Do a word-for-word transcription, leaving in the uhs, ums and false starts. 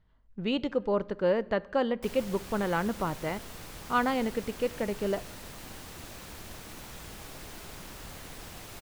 வீட்டுக்கு போறதுக்கு தட்கல்ல ticket book பண்ணலான்னு பார்த்தேன். ஆனா எனக்கு டிக்கெட் கிடைக்கல.